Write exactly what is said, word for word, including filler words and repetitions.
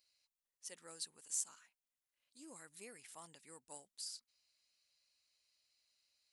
said Rosa with a sigh. "You are very fond of your bulbs."